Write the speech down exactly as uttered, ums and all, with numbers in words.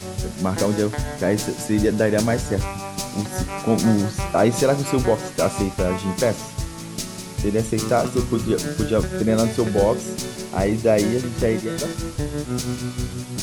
Marcar onde eu. Aí seria, daria mais certo. O, o, aí será que o seu box aceita a Gympass? Se ele aceitar, você podia, podia treinar no seu box. Aí daí a gente já iria.